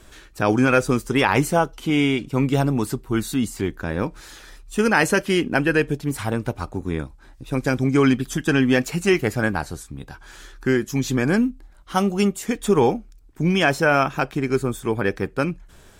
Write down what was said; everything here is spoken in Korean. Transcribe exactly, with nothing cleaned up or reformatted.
자, 우리나라 선수들이 아이스하키 경기하는 모습 볼 수 있을까요? 최근 아이스하키 남자 대표팀이 사령탑 바꾸고요. 평창 동계올림픽 출전을 위한 체질 개선에 나섰습니다. 그 중심에는 한국인 최초로 북미 아시아 하키리그 선수로 활약했던